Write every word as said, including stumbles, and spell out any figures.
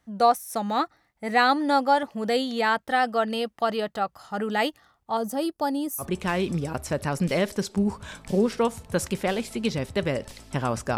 दससम्म रामनगर हुँदै यात्रा गर्ने पर्यटकहरूलाई अझै पनि Publikai im Jahr zweitausendelf das Buch Rohstoff, das gefährlichste Geschäft der Welt herausgab.